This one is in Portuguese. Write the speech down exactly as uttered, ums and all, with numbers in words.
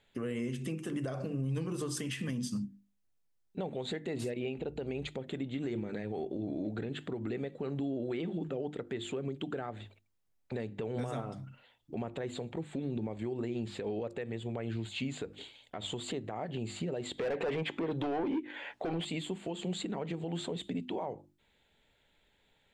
E a gente tem que lidar com inúmeros outros sentimentos, né? Não, com certeza. E aí entra também, tipo, aquele dilema, né? O, o, o grande problema é quando o erro da outra pessoa é muito grave, né? Então, uma, Exato. uma traição profunda, uma violência ou até mesmo uma injustiça, a sociedade em si, ela espera que a gente perdoe como se isso fosse um sinal de evolução espiritual.